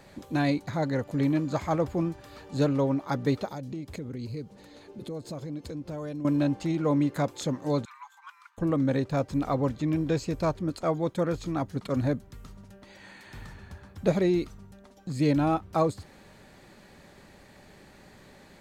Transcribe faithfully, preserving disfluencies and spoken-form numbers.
ናይ ሃገር ኩሊንን ዝሓለፉን ዘለውን ዓበይቲ ዓዲ ክብሪ ይህብ ብተወሳኺ ንጥንታውያን ወነንቲ ሎሚ ካብ ትሰምዕዎ ዘለኹምን ኩሎም መሬታትን ኣቦርጂንን ደሴታት መጻወ ቶረስን ኣፍልጦን ህብ ድሕሪ ዜና ኣውስ